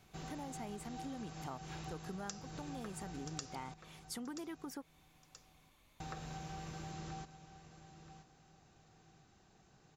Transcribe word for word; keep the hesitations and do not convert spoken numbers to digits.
터널 사이 삼 킬로미터, 또 금왕 꼭동내에서 밀립니다. 중부 내륙고속